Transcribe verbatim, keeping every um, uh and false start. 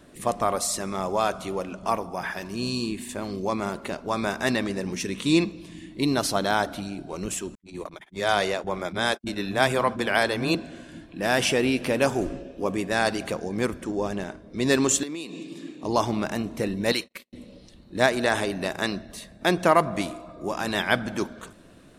فطر السماوات والأرض حنيفا وما, ك... وما أنا من المشركين إن صلاتي ونسكي ومحياي ومماتي لله رب العالمين لا شريك له وبذلك أمرت وأنا من المسلمين اللهم أنت الملك لا إله إلا أنت أنت ربي وأنا عبدك